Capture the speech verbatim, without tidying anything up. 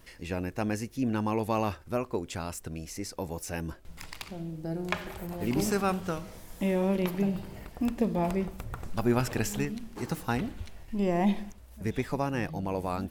Žaneta mezitím namalovala velkou část mísy s ovocem. Beru, líbí se vám to? Jo, líbí. Mě to baví. Baví vás kreslit? Je to fajn? Je. Vypichované omalovánky